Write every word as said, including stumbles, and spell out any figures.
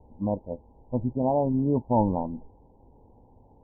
Mercer, posicionada en Newfoundland.